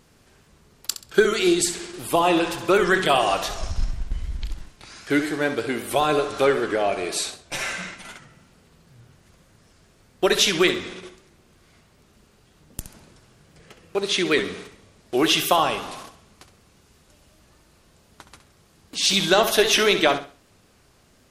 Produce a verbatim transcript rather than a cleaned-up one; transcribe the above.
Who is Violet Beauregard? Who can remember who Violet Beauregard is? What did she win? What did she win? Or what did she find? She loved her chewing gum.